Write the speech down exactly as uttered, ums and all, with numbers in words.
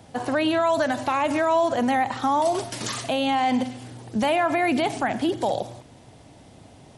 a three-year-old and a five-year-old, and they're at home, and they are very different people.